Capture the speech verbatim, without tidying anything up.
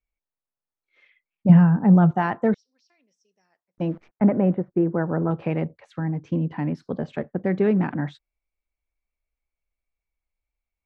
Yeah, I love that. There's we're starting to see that, I think, and it may just be where we're located because we're in a teeny tiny school district, but they're doing that in our